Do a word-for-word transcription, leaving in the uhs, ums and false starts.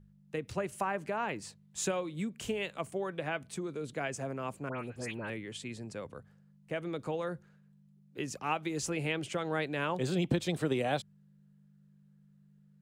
they play five guys. So you can't afford to have two of those guys have an off night on the same night your season's over. Kevin McCullough is obviously hamstrung right now. Isn't he pitching for the Astros?